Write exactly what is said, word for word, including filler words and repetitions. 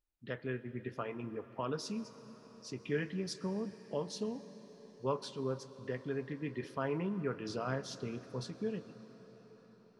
Declaratively defining your policies. Security as code also works towards declaratively defining your desired state for security.